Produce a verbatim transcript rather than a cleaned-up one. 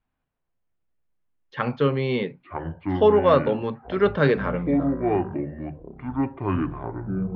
장점이 장점이 서로가 너무 뚜렷하게 다릅니다. 서로가 너무 뚜렷하게 다릅니다.